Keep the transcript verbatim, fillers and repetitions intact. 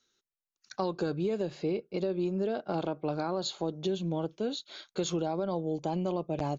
El que havia de fer era vindre a arreplegar les fotges mortes que suraven al voltant de la parada.